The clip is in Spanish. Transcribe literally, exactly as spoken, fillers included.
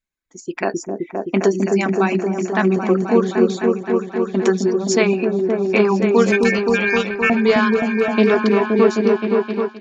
Entonces hacían bailes también por cursos. Entonces, no sé, eh, un curso de cumbia, el otro curso